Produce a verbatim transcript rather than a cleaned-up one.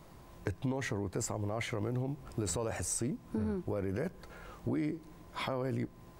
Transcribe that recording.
اتناشر وتسعة من عشرة منهم لصالح الصين واردات، وحوالي